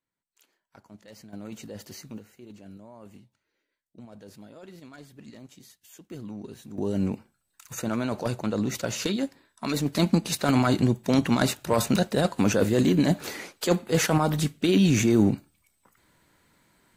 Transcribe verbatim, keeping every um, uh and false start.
Acontece na noite desta segunda-feira, dia nove, uma das maiores e mais brilhantes superluas do ano. O fenômeno ocorre quando a luz está cheia, ao mesmo tempo em que está no, mais, no ponto mais próximo da Terra, como eu já havia lido, né? Que é, é chamado de perigeu.